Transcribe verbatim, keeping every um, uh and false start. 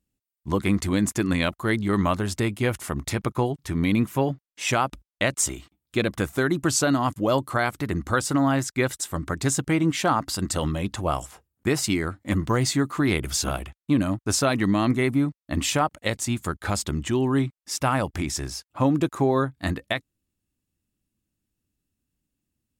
Looking to instantly upgrade your Mother's Day gift from typical to meaningful? Shop Etsy. Get up to thirty percent off well-crafted and personalized gifts from participating shops until May twelfth. This year, embrace your creative side. You know, the side your mom gave you. And shop Etsy for custom jewelry, style pieces, home decor, and ex-